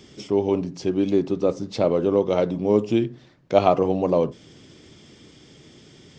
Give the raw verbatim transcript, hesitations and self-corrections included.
hlohong ditshebeletso tsa setjhaba jwalo ka ha di ngotswe ka hare ho molao.